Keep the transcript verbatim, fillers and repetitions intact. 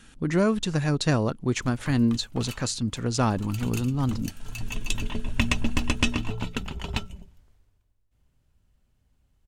We drove to the hotel at which my friend was accustomed to reside when he was in London.